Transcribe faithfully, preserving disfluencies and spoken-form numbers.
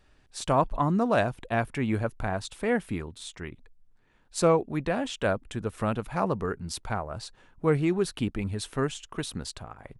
Stop on the left after you have passed Fairfield Street. So we dashed up to the front of Halliburton's palace, where he was keeping his first Christmastide.